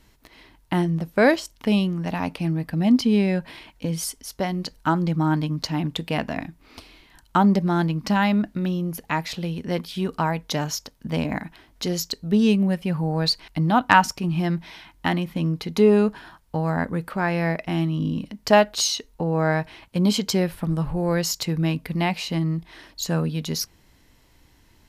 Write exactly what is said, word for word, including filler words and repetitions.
And the first thing that I can recommend to you is spend undemanding time together. Undemanding time means actually that you are just there, just being with your horse and not asking him anything to do or require any touch or initiative from the horse to make connection. So you just